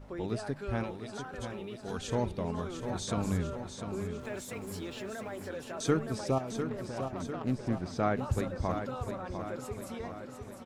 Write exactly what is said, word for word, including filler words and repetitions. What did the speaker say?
Ballistic panel or soft armor is sewn in. Insert the side into the side plate pocket.